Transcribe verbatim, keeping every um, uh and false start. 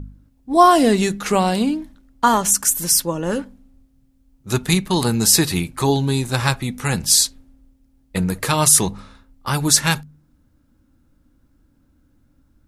"Why are you crying?" asks the swallow. "The people in the city call me the Happy Prince. In the castle, I was happy."